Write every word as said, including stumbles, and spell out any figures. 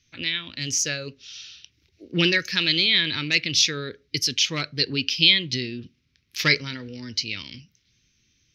now. And so when they're coming in, I'm making sure it's a truck that we can do Freightliner warranty on.